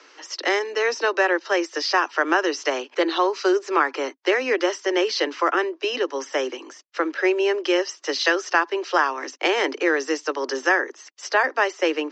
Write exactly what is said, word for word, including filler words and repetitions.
And there's no better place to shop for Mother's Day than Whole Foods Market. They're your destination for unbeatable savings. From premium gifts to show-stopping flowers and irresistible desserts. Start by saving